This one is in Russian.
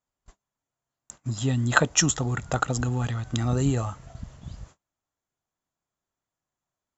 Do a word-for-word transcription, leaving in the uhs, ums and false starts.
я не хочу с тобой так разговаривать мне надоело